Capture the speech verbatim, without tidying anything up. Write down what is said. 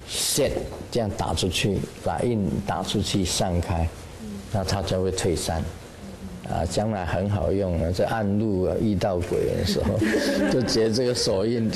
线这样打出去，把印打出去散开，那它就会退散。啊，将来很好用啊！在暗路啊遇到鬼的时候，就结这个手印。